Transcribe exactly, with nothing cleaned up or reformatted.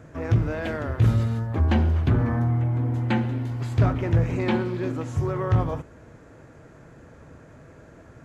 And there, stuck in the hinge is a sliver of a